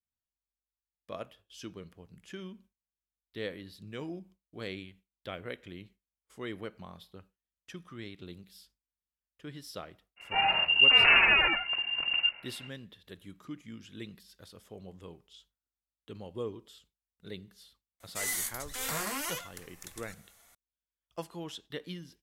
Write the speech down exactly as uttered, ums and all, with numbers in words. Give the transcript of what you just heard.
But, super important too, there is no way directly for a webmaster to create links to his site from our website. This meant that you could use links as a form of votes. The more votes, links, a site you have, the higher it would rank. Of course, there is